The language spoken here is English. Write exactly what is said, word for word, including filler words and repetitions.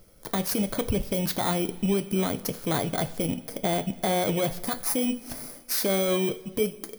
I've seen a couple of things that I would like to flag, I think, um, uh, worth taxing. So big